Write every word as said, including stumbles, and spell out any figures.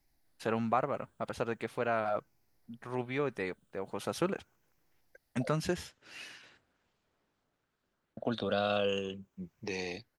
Ser un bárbaro, a pesar de que fuera rubio y de, de ojos azules. Entonces, Cultural de,